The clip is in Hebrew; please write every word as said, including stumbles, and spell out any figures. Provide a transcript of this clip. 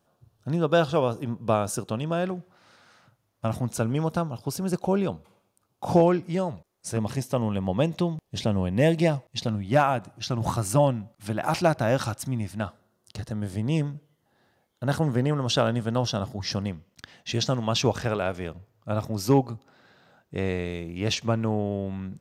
אני מדבר עכשיו בסרטונים האלו, אנחנו מצלמים אותם, אנחנו עושים את זה כל יום. כל יום. זה מכניס אותנו למומנטום, יש לנו אנרגיה, יש לנו יעד, יש לנו חזון, ולאט לאט הערך העצמי נבנה. כי אתם מבינים, אנחנו מבינים למשל, אני ונור שאנחנו שונים, שיש לנו משהו אחר להעביר. אנחנו זוג, יש בנו